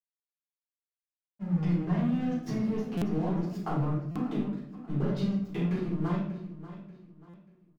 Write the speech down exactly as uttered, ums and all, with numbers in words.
The menu seriously wants our putting budget into the mind.